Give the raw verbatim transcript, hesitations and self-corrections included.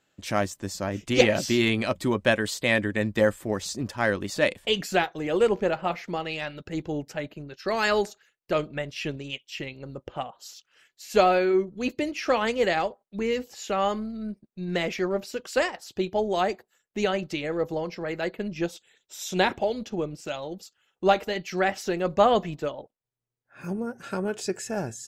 franchise this idea yes. being up to a better standard and therefore entirely safe. Exactly. A little bit of hush money and the people taking the trials don't mention the itching and the pus. So we've been trying it out with some measure of success. People like the idea of lingerie they can just snap onto themselves like they're dressing a Barbie doll. How much? How much success?